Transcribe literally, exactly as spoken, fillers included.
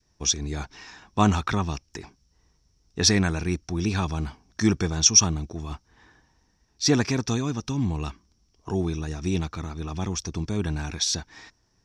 osin ja vanha kravatti, ja seinällä riippui lihavan, kylpevän Susannan kuva. Siellä kertoi oiva Tommola, ruuilla ja viinakaravilla varustetun pöydän ääressä,